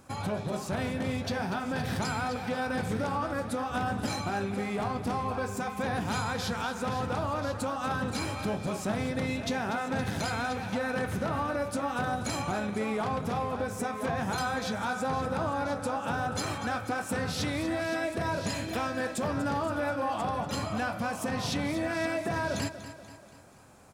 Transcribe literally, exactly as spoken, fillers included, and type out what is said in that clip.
تو حسینی که همه خلق گرفتان تو ان، انبیا تا به صف حشر عزادار تو ان. تو حسینی که همه خلق گرفتان تو ان، انبیا تا به صف حشر عزادار تو ان. نفس شیعه در غم تو ناله و آه، نفس شیعه در